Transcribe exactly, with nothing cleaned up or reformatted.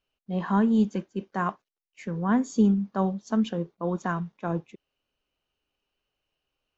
你可以直接搭荃灣綫到深水埗站再轉